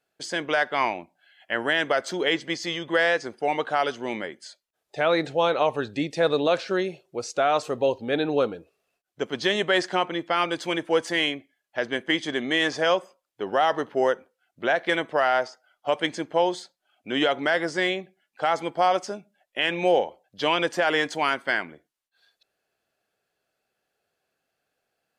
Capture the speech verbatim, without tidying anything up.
percent black owned and ran by two H B C U grads and former college roommates. Talley and Twine offers detail and luxury with styles for both men and women. The Virginia-based company, founded in twenty fourteen, has been featured in Men's Health, The Robb Report, Black Enterprise, Huffington Post, New York Magazine, Cosmopolitan, and more. Join the Talley and Twine family.